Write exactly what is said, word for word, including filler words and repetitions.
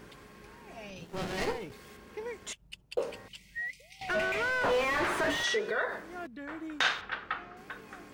Hey. What? Hey. Come here. And some sugar. You're dirty.